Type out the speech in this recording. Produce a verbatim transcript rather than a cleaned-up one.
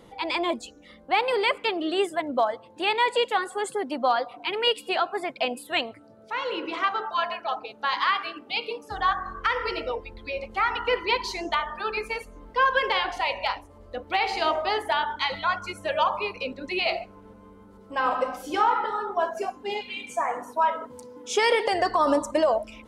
and energy. When you lift and release one ball, the energy transfers to the ball and makes the opposite end swing. Finally, we have a bottle rocket. By adding baking soda and vinegar, we create a chemical reaction that produces carbon dioxide gas. The pressure builds up and launches the rocket into the air. Now it's your turn. What's your favorite science wonder? Share it in the comments below.